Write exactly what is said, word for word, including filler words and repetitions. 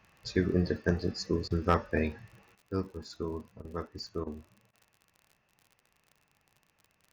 Two independent schools in rugby, Hillbrow School and Rugby School.